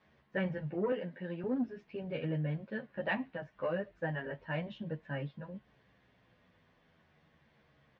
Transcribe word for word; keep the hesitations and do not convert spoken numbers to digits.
Sein Symbol im Periodensystem der Elemente verdankt das Gold seiner lateinischen Bezeichnung